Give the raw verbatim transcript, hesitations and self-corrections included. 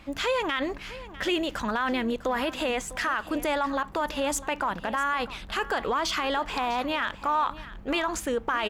ถ้าอย่างนั้นคลินิกของเราเนี่ยมีตัวให้เทสค่ะคุณเจลองรับตัวเทสไปก่อนก็ได้ถ้าเกิดว่าใช้แล้วแพ้เนี่ยก็ไม่ต้องซื้อไป